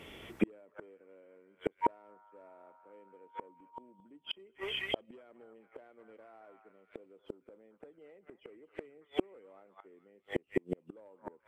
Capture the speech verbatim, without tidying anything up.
sia per in sostanza prendere soldi pubblici. Abbiamo un canone RAI che non serve assolutamente a niente, cioè io penso, e ho anche messo sul mio blog